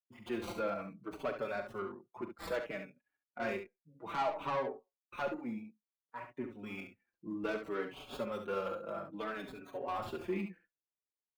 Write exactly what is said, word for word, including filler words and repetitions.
just um, reflect on that for a quick second. I how how how do we actively leverage some of the uh, learnings in philosophy